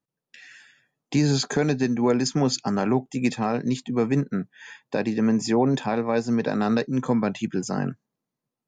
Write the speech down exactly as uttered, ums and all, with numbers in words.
Dieses könne den Dualismus analog-digital nicht überwinden, da die Dimensionen teilweise miteinander inkompatibel seien.